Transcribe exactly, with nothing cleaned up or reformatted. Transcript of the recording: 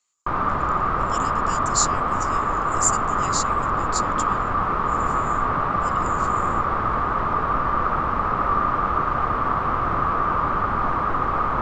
What I'm about to share with you is something I share with my children over and over.